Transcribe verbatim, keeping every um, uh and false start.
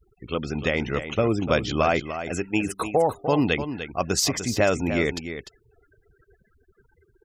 The club is in danger of closing by July as it needs core funding of the sixty thousand a year.